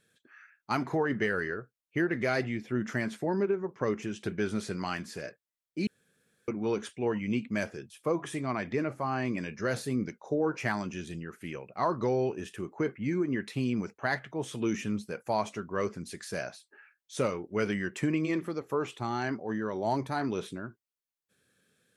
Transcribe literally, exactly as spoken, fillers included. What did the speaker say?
I'm Corey Barrier, here to guide you through transformative approaches to business and mindset. Each episode will explore unique methods, focusing on identifying and addressing the core challenges in your field. Our goal is to equip you and your team with practical solutions that foster growth and success. So, whether you're tuning in for the first time or you're a longtime listener,